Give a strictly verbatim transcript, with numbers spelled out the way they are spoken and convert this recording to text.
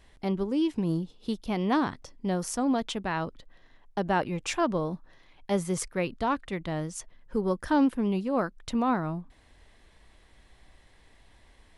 And believe me, he cannot know so much about, about your trouble as this great doctor does, who will come from New York tomorrow.